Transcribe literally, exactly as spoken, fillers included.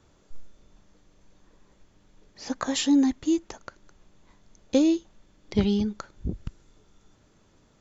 закажи напиток эй дринк